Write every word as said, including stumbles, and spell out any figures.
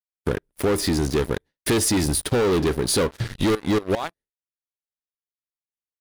Fourth season's different. Fifth season's totally different. So you're you're watching